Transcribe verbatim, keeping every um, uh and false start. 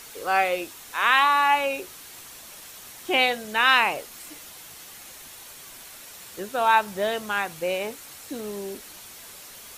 Like, I cannot. And so I've done my best to